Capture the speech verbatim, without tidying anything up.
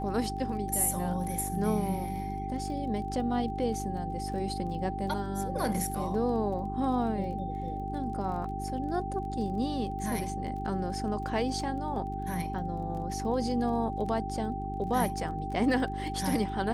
この人みたいなの。そうですね、私めっちゃマイペースなんでそういう人苦手なんですけど、はい、なんかその時に、はい、そうですね、あのその会社の、はい、あの掃除のおばちゃんおばあちゃんみたいな、はい、人に話